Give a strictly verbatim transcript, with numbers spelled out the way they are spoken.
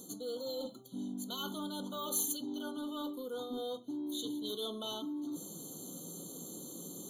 byli. Smáto nebo citronovo puro, všichni doma.